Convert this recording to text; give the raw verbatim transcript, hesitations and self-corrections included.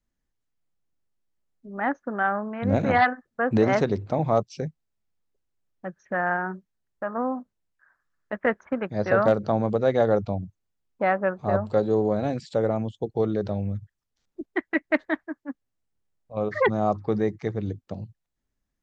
मैं सुनाऊं? मेरी मैं तो ना यार बस दिल से ऐसी। लिखता हूँ, हाथ से। अच्छा, चलो, वैसे अच्छी लिखते ऐसा हो। करता हूँ मैं, पता है क्या करता हूँ? क्या करते हो? आपका जो वो है ना इंस्टाग्राम, उसको खोल लेता हूँ मैं, और उसमें आपको देख के फिर लिखता हूँ।